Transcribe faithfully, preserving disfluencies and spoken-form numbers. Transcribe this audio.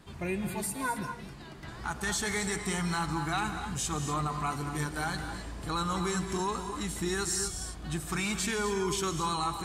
para ele não fosse nada. Até chegar em determinado lugar, no Xodó, na Praça da Liberdade, que ela não aguentou e fez de frente o Xodó lá.